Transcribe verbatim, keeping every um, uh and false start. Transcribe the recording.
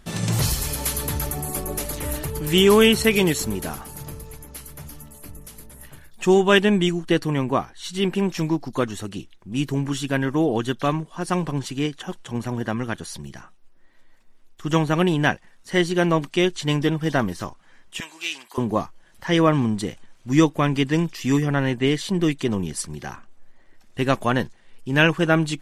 브이오에이 세계뉴스입니다. 조 바이든 미국 대통령과 시진핑 중국 국가주석이 미 동부 시간으로 어젯밤 화상 방식의 첫 정상회담을 가졌습니다. 두 정상은 이날 세 시간 넘게 진행된 회담에서 중국의 인권과 타이완 문제, 무역관계 등 주요 현안에 대해 심도 있게 논의했습니다. 백악관은 이날 회담 직후